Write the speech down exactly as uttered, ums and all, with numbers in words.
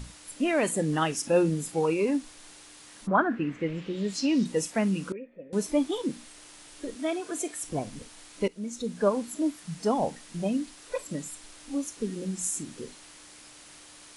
Here are some nice bones for you. One of these visitors assumed this friendly greeting was for him, but then it was explained that Mister Goldsmith's dog, named Christmas, was feeling seedy.